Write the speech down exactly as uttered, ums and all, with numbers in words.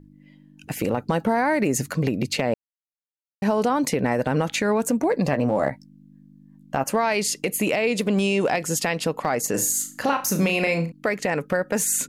I feel like my priorities have completely changed. I hold on to now that I'm not sure what's important anymore. That's right, it's the age of a new existential crisis. Collapse of meaning, breakdown of purpose.